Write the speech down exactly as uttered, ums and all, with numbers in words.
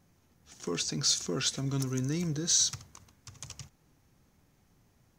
First things first, I'm gonna rename this.